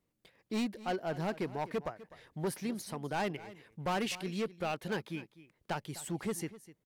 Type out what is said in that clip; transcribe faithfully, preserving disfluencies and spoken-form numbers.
ईद अल अधा के मौके पर मुस्लिम समुदाय ने बारिश के लिए प्रार्थना की ताकि सूखे से